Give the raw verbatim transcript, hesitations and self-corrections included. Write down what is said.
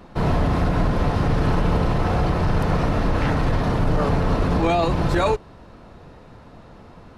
Well, Joe...